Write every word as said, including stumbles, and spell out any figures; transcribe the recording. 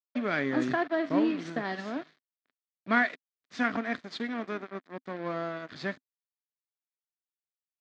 Hij staat bij vier staan hoor. Maar het zijn gewoon echt het swingen wat, wat, wat al uh, gezegd